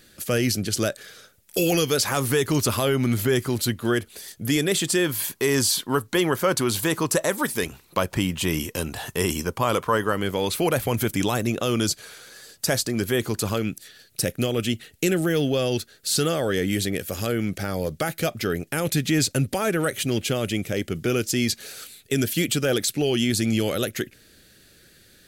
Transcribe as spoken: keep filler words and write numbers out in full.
phase and just let all of us have vehicle to home and vehicle to grid. The initiative is re- being referred to as vehicle to everything by P G and E. The pilot program involves Ford F one fifty Lightning owners testing the vehicle to home technology in a real-world scenario, using it for home power backup during outages and bidirectional charging capabilities. In the future, they'll explore using your electric